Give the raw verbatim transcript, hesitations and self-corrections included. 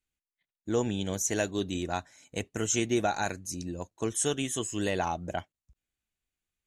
L'omino se la godeva e procedeva arzillo, col sorriso sulle labbra.